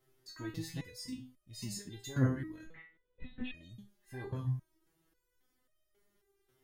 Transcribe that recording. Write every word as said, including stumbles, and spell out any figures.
His greatest legacy is his literary work, especially Farewell.